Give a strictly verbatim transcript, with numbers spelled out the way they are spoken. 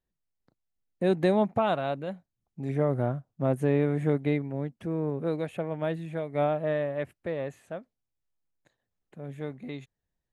Eu dei uma parada de jogar, mas aí eu joguei muito. Eu gostava mais de jogar é, F P S, sabe? Então eu joguei.